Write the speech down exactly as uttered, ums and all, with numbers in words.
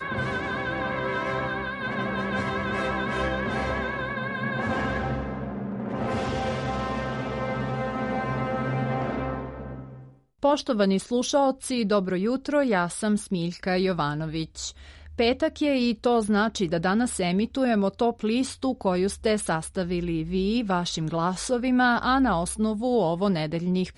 Poštovani slušaoci, dobro jutro, ja sam Smiljka Jovanović. Petak je i to znači da danas emitujemo top listu koju ste sastavili vi vašim glasovima, a na osnovu ovo nedeljnih